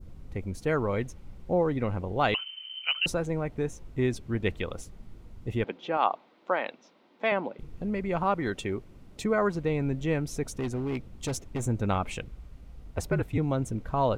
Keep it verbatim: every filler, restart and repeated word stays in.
taking steroids, or you don't have a life, exercising like this is ridiculous. If you have a job, friends, family, and maybe a hobby or two, two hours a day in the gym, six days a week, just isn't an option. I spent a few months in college